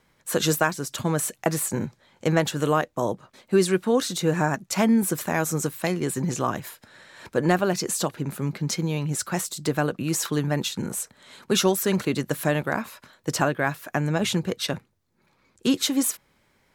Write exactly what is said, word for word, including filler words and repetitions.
such as that of Thomas Edison, inventor of the light bulb, who is reported to have had tens of thousands of failures in his life, but never let it stop him from continuing his quest to develop useful inventions, which also included the phonograph, the telegraph, and the motion picture. Each of his